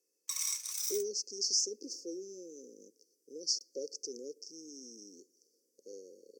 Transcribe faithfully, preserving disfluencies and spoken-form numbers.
Eu acho que isso sempre foi um, um aspecto, né, que é,